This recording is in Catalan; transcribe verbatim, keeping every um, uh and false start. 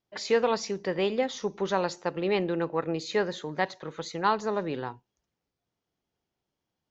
L'acció de la Ciutadella suposà l'establiment d'una guarnició de soldats professionals a la vila.